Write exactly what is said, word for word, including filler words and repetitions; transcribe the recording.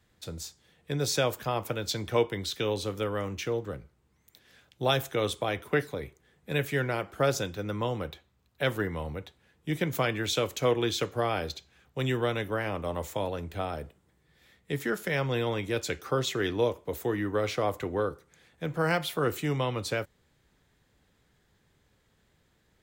in the self-confidence and coping skills of their own children. Life goes by quickly, and if you're not present in the moment, every moment, you can find yourself totally surprised when you run aground on a falling tide. If your family only gets a cursory look before you rush off to work, and perhaps for a few moments after